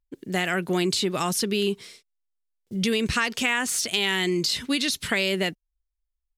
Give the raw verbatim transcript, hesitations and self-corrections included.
that are going to also be doing podcasts. And we just pray that